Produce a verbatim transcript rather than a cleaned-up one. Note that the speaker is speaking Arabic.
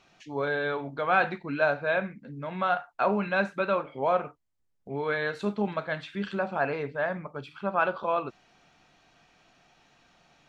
و- والجماعه دي كلها، فاهم ان هم اول ناس بداوا الحوار، وصوتهم ما كانش فيه خلاف عليه، فاهم، ما كانش فيه خلاف عليه خالص.